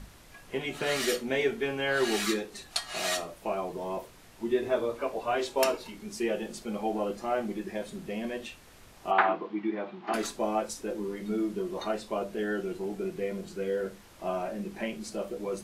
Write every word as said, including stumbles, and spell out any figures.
Anything that may have been there will get uh, filed off. We did have a couple high spots. You can see I didn't spend a whole lot of time. We did have some damage, uh, but we do have some high spots that were removed. There was a high spot there. There's a little bit of damage there, uh, and the paint and stuff that was